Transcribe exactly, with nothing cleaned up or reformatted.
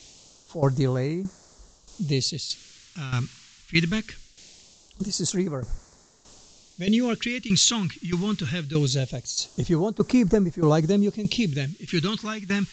for delay. This is um, feedback. This is reverb. When you are creating song, you want to have those effects. If you want to keep them, if you like them, you can keep them. If you don't like them,